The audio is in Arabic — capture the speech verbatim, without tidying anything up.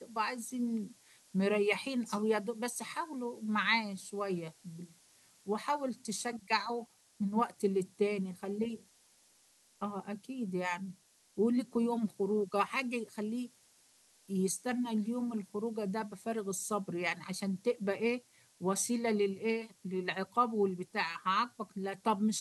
تبقوا عايزين مريحين او يا دوب بس حاولوا معاه شويه، وحاول تشجعه من وقت للتاني. خليه اه اكيد يعني، وليكوا يوم خروجه حاجه يخليه يستنى اليوم الخروجه ده بفارغ الصبر، يعني عشان تبقى ايه، وسيله للايه، للعقاب والبتاع. هعاقبك لا، طب مش